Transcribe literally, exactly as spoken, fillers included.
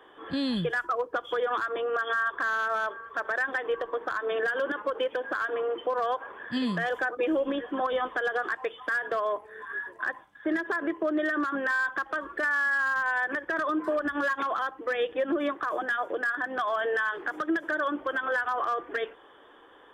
Mm. Kinakausap po yung aming mga kabarangay dito po sa aming, lalo na po dito sa aming purok, mm. dahil kami ho mismo yung talagang apektado. At sinasabi po nila, ma'am, na kapag ka, nagkaroon po ng langaw outbreak, yun ho yung kauna-unahan noon, na kapag nagkaroon po ng langaw outbreak,